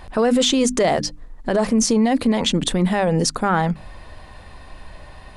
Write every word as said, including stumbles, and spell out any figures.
However, she is dead, and I can see no connection between her and this crime.